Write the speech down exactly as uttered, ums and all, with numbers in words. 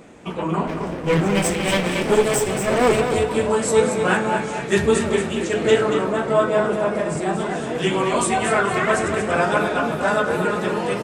De lunes y media, oiga, señor, qué buen ser humano. Después de que el pinche perro normal todavía lo está acariciando. Le digo, no, señora, lo que pasa es que para darle la patada primero tengo que